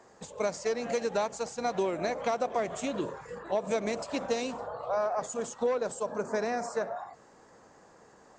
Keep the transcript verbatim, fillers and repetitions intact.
para serem candidatos a senador, né? Cada partido, obviamente, que tem a, a sua escolha, a sua preferência.